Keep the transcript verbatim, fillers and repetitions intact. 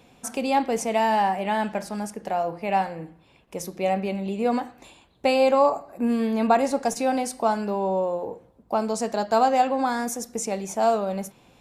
querían pues era, eran personas que tradujeran, que supieran bien el idioma, pero mmm, en varias ocasiones cuando, cuando se trataba de algo más especializado en este